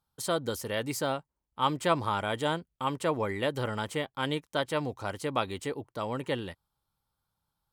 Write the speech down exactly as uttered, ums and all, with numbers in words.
सा दसऱ्या दिसा आमच्या म्हाराजान आमच्या व्हडल्या धरणाचें आनीक ताच्या मुखारचे बागेचें उक्तावण केल्लें.